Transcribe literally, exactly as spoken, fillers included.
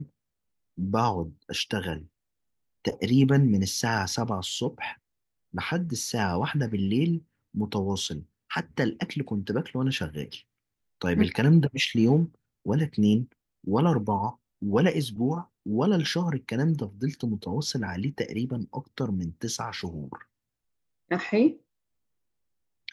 بقعد أشتغل تقريبا من الساعة سبعة الصبح لحد الساعة واحدة بالليل متواصل. حتى الأكل كنت باكله وأنا شغال. طيب الكلام ده مش ليوم ولا اتنين ولا أربعة ولا أسبوع ولا الشهر، الكلام ده فضلت متواصل عليه تقريبا أكتر من تسع شهور. أحي.